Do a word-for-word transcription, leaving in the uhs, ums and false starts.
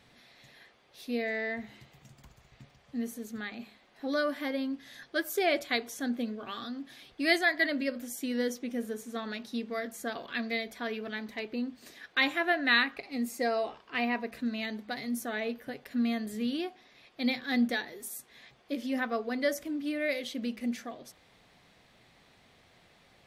here. And this is my hello heading. Let's say I typed something wrong. You guys aren't going to be able to see this because this is on my keyboard, so I'm going to tell you what I'm typing. I have a Mac, and so I have a command button, so I click Command Z, and it undoes. If you have a Windows computer, it should be Control.